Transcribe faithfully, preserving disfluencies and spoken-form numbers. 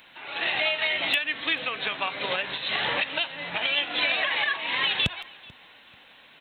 Jenny, please don't jump off the ledge.